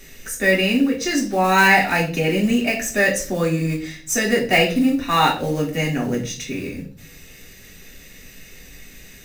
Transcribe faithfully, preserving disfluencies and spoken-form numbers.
expert in, which is why I get in the experts for you so that they can impart all of their knowledge to you.